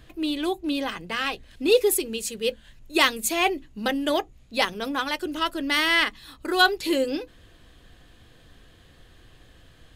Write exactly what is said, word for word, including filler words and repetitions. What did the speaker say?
มีลูกมีหลานได้นี่คือสิ่งมีชีวิตอย่างเช่นมนุษย์อย่างน้องๆและคุณพ่อคุณแม่รวมถึง